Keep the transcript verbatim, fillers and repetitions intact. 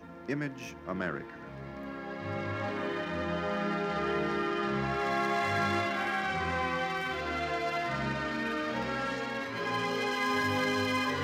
Image America.